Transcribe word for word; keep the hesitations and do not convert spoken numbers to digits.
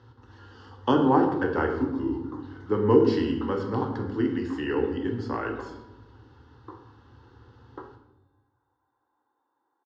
Unlike a daifuku, the mochi must not completely seal the insides.